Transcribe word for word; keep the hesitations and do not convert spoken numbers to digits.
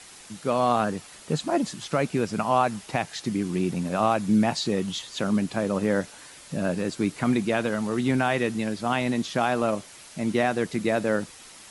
God. This might strike you as an odd text to be reading, an odd message, sermon title here, uh, as we come together and we're reunited, you know, Zion and Shiloh, and gather together